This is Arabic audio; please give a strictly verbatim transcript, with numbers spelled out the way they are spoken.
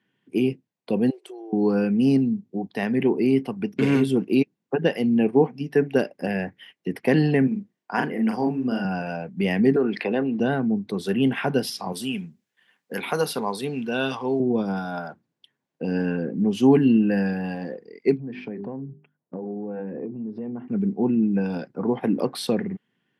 إيه، طَب أنتم مين وبتعملوا إيه، طَب إمم. بتجهّزوا لإيه، بدأ إن الروح دي تبدأ آآ تتكلّم عن إن هُم بيعملوا الكلام ده منتظرين حدث عظيم، الحدث العظيم ده هو آآ نزول آه، ابن الشيطان أو آه، ابن زي ما إحنا بنقول آه، الروح الأكثر